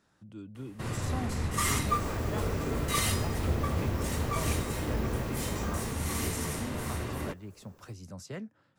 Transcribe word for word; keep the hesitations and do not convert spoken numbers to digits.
de, de, de sens. À l'élection présidentielle,